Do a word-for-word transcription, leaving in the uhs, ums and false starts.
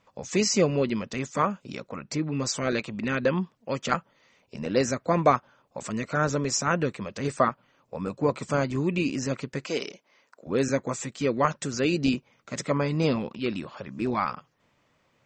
Ofisi ya Umoja Mataifa ya kuratibu masuala ya kibinadamu OCHA inaeleza kwamba wafanyakazi wa misaada wa kimataifa wamekuwa wakifanya juhudi za kipekee kuweza kuwafikia watu zaidi katika maeneo yaliyoharibiwa.